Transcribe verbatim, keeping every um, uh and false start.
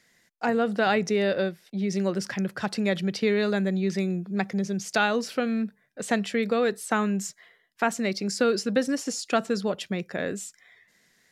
I love the idea of using all this kind of cutting edge material and then using mechanism styles from a century ago. It sounds fascinating. So, so the business is Struthers Watchmakers.